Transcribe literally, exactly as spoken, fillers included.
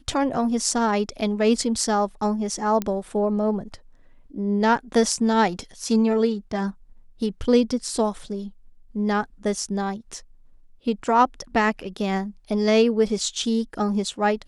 turned on his side and raised himself on his elbow for a moment. "Not this night, señorita," he pleaded softly. "Not this night." He dropped back again and lay with his cheek on his right